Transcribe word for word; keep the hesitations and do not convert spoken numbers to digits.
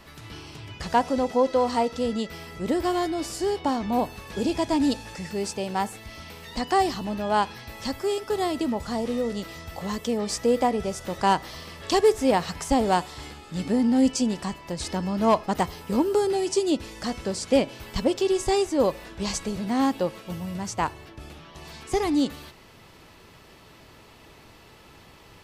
価格の高騰を背景に売る側のスーパーも売り方に工夫しています。高い葉物はひゃくえんくらいでも買えるように小分けをしていたりですとか、キャベツや白菜はにぶんのいちにカットしたもの、またよんぶんのいちにカットして食べきりサイズを増やしているなと思いました。さらに